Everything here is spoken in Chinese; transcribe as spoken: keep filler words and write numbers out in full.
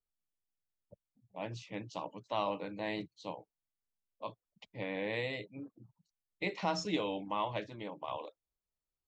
完全找不到的那一种。OK，嗯，诶，它是有毛还是没有毛的？